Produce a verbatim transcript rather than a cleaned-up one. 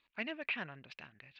I never can understand it.